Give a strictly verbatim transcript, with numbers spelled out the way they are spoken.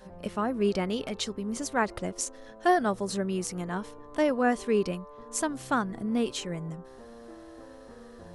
If I read any, it shall be Missus Radcliffe's. Her novels are amusing enough. They are worth reading. Some fun and nature in them.